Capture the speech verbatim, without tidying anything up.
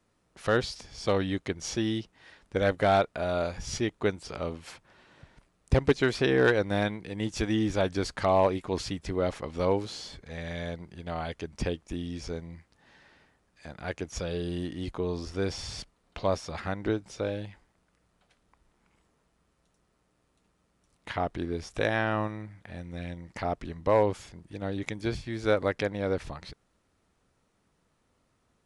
first, so you can see that I've got a sequence of temperatures here, and then in each of these I just call equals C two F of those, and you know I can take these and and I could say equals this plus a hundred, say. Copy this down and then copy them both. You know, you can just use that like any other function.